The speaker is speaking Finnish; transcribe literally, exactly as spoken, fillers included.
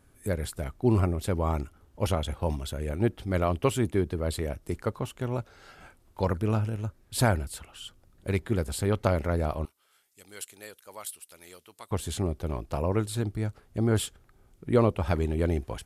järjestää, kunhan se vaan osaa se hommansa. Ja nyt meillä on tosi tyytyväisiä Tikkakoskella, Korpilahdella, Säynätsalossa. Eli kyllä tässä jotain rajaa on. Ja myöskin ne, jotka vastustaa, niin joutuu pakosti sanoa, että ne on taloudellisempia ja myös jonot on hävinnyt ja niin pois.